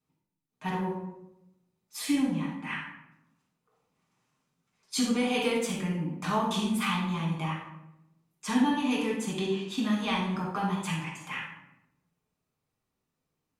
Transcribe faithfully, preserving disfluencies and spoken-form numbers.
바로 수용이었다. 죽음의 해결책은 더 긴 삶이 아니다. 절망의 해결책이 희망이 아닌 것과 마찬가지다.